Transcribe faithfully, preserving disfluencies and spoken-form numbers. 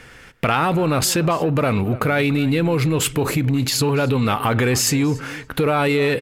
Právo na sebaobranu Ukrajiny nemožno spochybniť s ohľadom na agresiu, ktorá je